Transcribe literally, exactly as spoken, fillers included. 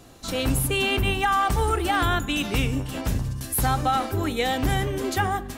Şemsiyeli yağmur yağabilir, sabah uyanınca